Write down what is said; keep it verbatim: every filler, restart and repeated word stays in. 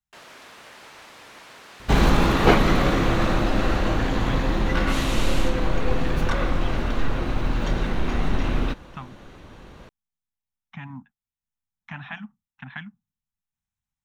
طب كان كان حلو كان حلو